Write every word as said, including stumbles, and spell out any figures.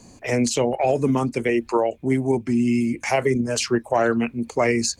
And so all the month of April, we will be having this requirement in place.